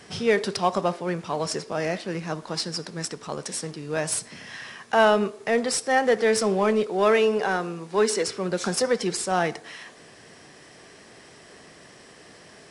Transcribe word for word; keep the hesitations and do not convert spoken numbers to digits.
here to talk about foreign policies, but I actually have questions of domestic politics in the U S. Um, I understand that there's some warning, warring um, voices from the conservative side